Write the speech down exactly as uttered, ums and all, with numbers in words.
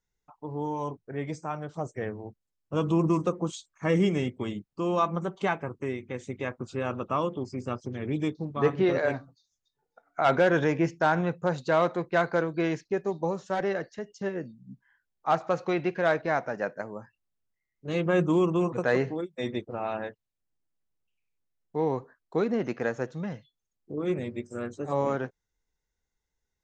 वो और रेगिस्तान में फंस गए वो, मतलब दूर दूर तक कुछ है ही नहीं कोई, तो आप मतलब क्या करते, कैसे क्या कुछ है आप बताओ, तो उसी हिसाब से मैं भी देखूं कहाँ देखिए, निकलते हैं। अ, अगर रेगिस्तान में फंस जाओ तो क्या करोगे? इसके तो बहुत सारे अच्छे अच्छे, आसपास कोई दिख रहा है क्या आता जाता हुआ? नहीं भाई, दूर दूर तक तो बताइए। कोई नहीं दिख रहा है। ओ, कोई नहीं दिख रहा सच में? कोई नहीं दिख रहा है सच में। और